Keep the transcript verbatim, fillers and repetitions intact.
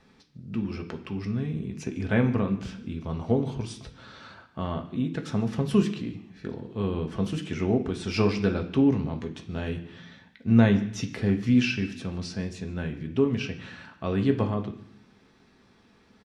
дуже потужний. Це і Рембрандт, і Ван Гонхорст, і так само французький, французький живопис. Жорж де ла Тур, мабуть, най, найцікавіший в цьому сенсі, найвідоміший, але є багато